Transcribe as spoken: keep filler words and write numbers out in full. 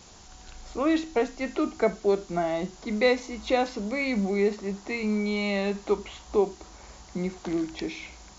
Слышь, проститутка потная, тебя сейчас выебу, если ты не топ-стоп не включишь.